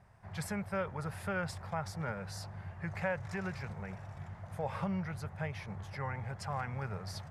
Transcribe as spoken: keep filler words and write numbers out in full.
Jacintha was a first-class nurse who cared diligently for hundreds of patients during her time with us.